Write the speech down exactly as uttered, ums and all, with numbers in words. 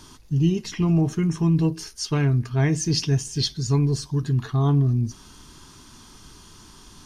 Lied Nummer fünfhundertzweiunddreißig lässt sich besonders gut im Kanon.